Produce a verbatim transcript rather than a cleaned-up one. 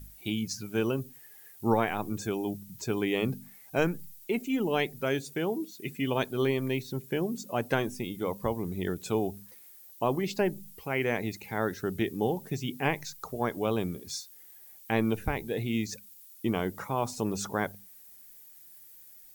he's the villain right up until till the end. Um, if you like those films, if you like the Liam Neeson films, I don't think you got a problem here at all. I wish they played out his character a bit more because he acts quite well in this. And the fact that he's, you know, cast on the scrap